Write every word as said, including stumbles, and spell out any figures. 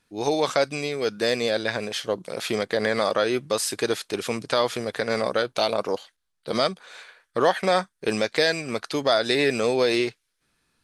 وهو خدني وداني قال لي هنشرب في مكان هنا قريب، بص كده في التليفون بتاعه في مكان هنا قريب، تعالى نروح. تمام. رحنا المكان مكتوب عليه ان هو ايه،